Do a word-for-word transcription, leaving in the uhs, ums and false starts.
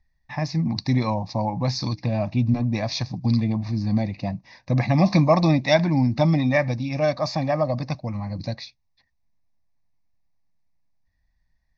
حاسم قلت لي اه، فهو بس قلت اكيد مجدي قفشه في الجون اللي جابه في الزمالك يعني. طب احنا ممكن برضو نتقابل ونكمل اللعبه دي، ايه رايك؟ اصلا اللعبه عجبتك ولا ما عجبتكش؟